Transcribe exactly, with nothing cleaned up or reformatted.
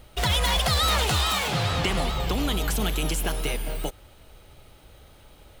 でもどんなにクソな現実だって